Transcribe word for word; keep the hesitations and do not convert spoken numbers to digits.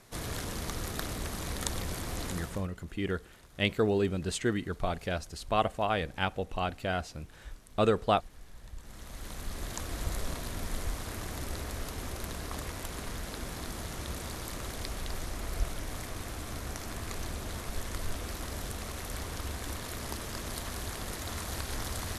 from your phone or computer. Anchor will even distribute your podcast to Spotify and Apple Podcasts and other platforms.